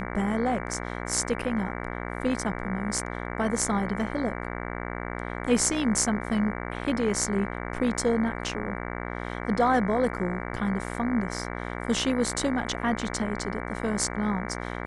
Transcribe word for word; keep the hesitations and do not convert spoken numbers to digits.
bare legs sticking up, feet uppermost, by the side of a hillock. They seemed something hideously preternatural, a diabolical kind of fungus, for she was too much agitated at the first glance